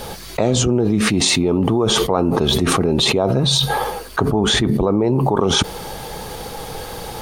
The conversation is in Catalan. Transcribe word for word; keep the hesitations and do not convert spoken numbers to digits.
És un edifici amb dues plantes diferenciades que possiblement corresponen